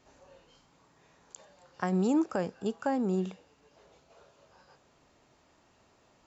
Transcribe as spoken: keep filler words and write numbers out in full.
аминка и камиль